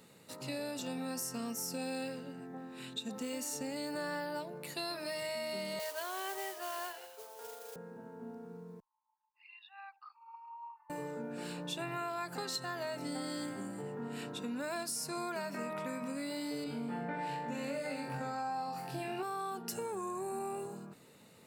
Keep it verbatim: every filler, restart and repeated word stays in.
Que je me sens seule, je dessine à l'encre crevée dans les heures. Et je cours, je me raccroche à la vie, je me saoule avec le bruit des corps qui m'entourent.